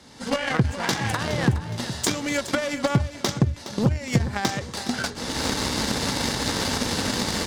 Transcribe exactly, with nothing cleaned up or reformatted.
Do me a favor, wear your hat.